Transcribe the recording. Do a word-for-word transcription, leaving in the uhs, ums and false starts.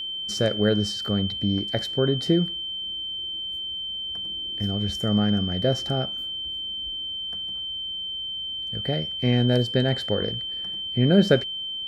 set where this is going to be exported to. And I'll just throw mine on my desktop. Okay, and that has been exported. And you'll notice that